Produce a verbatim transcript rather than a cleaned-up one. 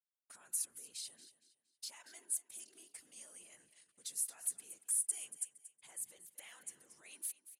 Conservation. Chapman's pygmy chameleon, which was thought to be extinct, has been found in the rainforest.